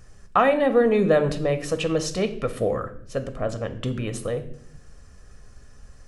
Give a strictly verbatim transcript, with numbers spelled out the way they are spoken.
"I never knew them to make such a mistake before," said the president dubiously.